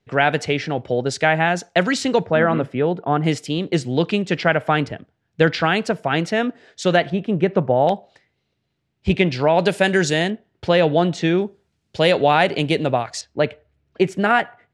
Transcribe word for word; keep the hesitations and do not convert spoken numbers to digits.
gravitational pull this guy has. Every single player mm-hmm. on the field on his team is looking to try to find him. They're trying to find him so that he can get the ball. He can draw defenders in, play a one two, play it wide, and get in the box. Like, it's not